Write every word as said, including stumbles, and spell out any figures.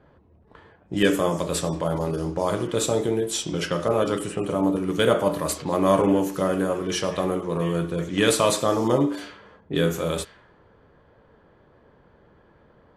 Եվ համապատասխան պայմաններում պահելու տեսանկյունից բժշկական աջակցություն տրամադրելու վերապատրաստման առումով կարելի ավելի շատ անել, որովհետև ես հասկանում եմ եւ